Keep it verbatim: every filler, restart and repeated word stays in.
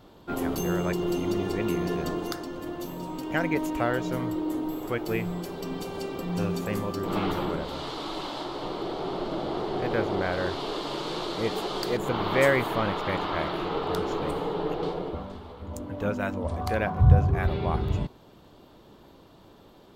Yeah, there are like a few new venues, and it kind of gets tiresome quickly. The same old routine, but whatever. It doesn't matter. It's it's a very fun expansion pack, honestly. It does add a lot. It does add a lot.